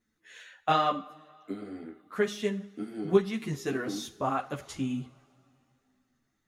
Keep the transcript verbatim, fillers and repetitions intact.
Um, mm. Christian, mm-hmm. would you consider a spot of tea